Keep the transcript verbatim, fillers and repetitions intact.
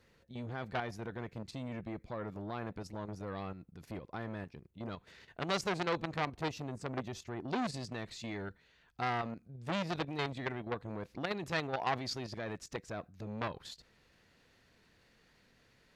you have guys that are going to continue to be a part of the lineup as long as they're on the field, I imagine. You know, unless there's an open competition and somebody just straight loses next year, um, these are the names you're going to be working with. Landon Tengwall obviously is the guy that sticks out the most.